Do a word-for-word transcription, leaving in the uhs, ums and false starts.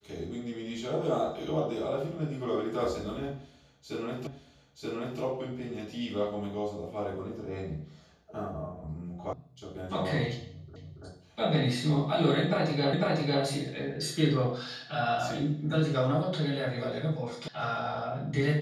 Ok, quindi mi dice, vabbè, guardi, alla fine dico la verità, se non è, se non è, se non è troppo impegnativa come cosa da fare con i treni, um, qua ci organizziamo. Ok. Va benissimo, allora in pratica, in pratica sì, eh, spiego, uh, sì. in pratica una volta che lei arriva all'aeroporto, uh,